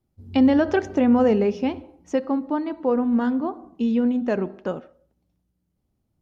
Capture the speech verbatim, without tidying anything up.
En el otro extremo del eje se compone por un mango y un interruptor.